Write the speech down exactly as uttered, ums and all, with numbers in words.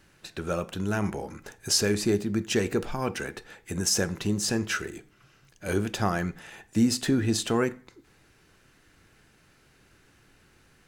developed in Lambourn, associated with Jacob Hardred in the seventeenth century. Over time, these two historic